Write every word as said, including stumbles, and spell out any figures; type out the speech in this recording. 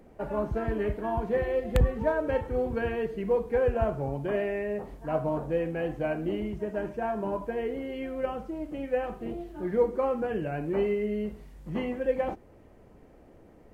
La France et l'étranger, je n'ai jamais trouvé si beau que la Vendée. La Vendée, mes amis, c'est un charmant pays où l'on s'y divertit, le jour comme la nuit. Vive les gars!